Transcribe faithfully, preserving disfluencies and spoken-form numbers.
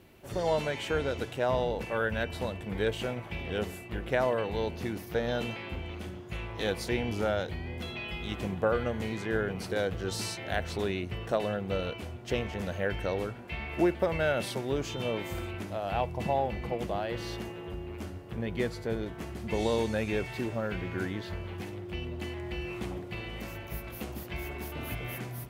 We want to make sure that the cattle are in excellent condition. If your cattle are a little too thin, it seems that you can burn them easier instead of just actually coloring the, changing the hair color. We put them in a solution of uh, alcohol and cold ice, and it gets to below negative two hundred degrees.